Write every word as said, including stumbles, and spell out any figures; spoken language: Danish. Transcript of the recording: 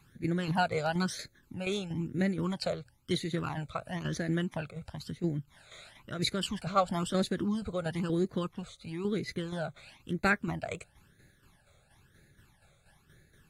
vi normalt har det i Randers, med en mand i undertal. Det synes jeg var en, altså en mandfolkepræstation. Og vi skal også huske, at Hausen har også været ude på grund af det her røde kort plus de øvrige skader. En bakmand, der ikke